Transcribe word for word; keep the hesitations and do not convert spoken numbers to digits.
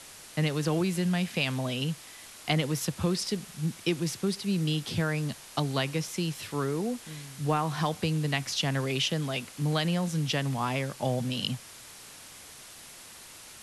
and it was always in my family, and it was supposed to it was supposed to be me carrying a legacy through mm. while helping the next generation. Like millennials and Gen Y are all me.